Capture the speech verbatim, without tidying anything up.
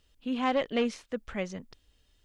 he had at least the present.